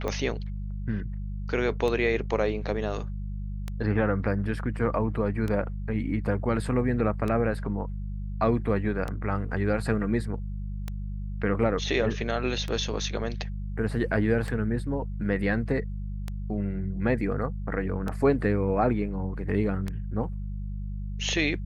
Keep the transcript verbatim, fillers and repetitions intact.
actuación. Mm. Creo que podría ir por ahí encaminado. Es que claro, en plan, yo escucho autoayuda y, y tal cual, solo viendo las palabras es como autoayuda, en plan, ayudarse a uno mismo. Pero claro, Sí, al el- final es eso, básicamente. pero es ay- ayudarse a uno mismo mediante un medio, ¿no? Rollo, una fuente o alguien o que te digan, ¿no? Sí,